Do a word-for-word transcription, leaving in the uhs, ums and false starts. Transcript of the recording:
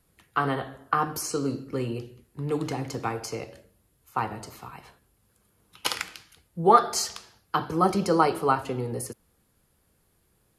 And an absolutely, no doubt about it, five out of five. What a bloody delightful afternoon this is.